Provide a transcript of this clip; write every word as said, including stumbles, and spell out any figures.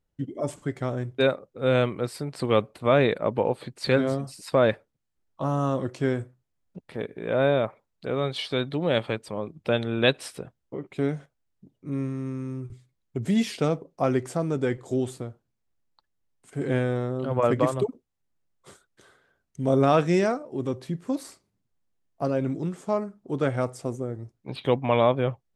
Südafrika ein. Ja, ähm, es sind sogar drei, aber offiziell sind Ja. es zwei. Ah, okay. Okay, ja, ja. Ja, dann stell du mir einfach jetzt mal deine letzte. Okay. Mm, wie starb Alexander der Große? Ver ähm, Aber Albaner. Vergiftung, Malaria oder Typhus, an einem Unfall oder Herzversagen? Ich glaube Malaria.